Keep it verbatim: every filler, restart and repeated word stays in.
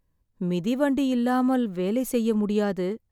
மிதிவண்டி இல்லாமல் வேலை செய்ய முடியாது.